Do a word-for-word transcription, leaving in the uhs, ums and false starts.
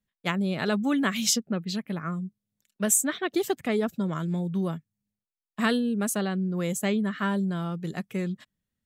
يعني قلبوا لنا عيشتنا بشكل عام. بس نحن كيف تكيفنا مع الموضوع؟ هل مثلا واسينا حالنا بالأكل؟